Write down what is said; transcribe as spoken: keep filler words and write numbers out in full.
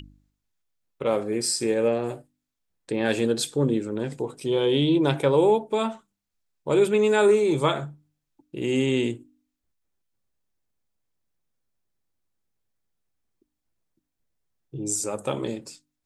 para ver se ela tem a agenda disponível, né? Porque aí naquela, opa, olha os meninos ali, vai. E exatamente.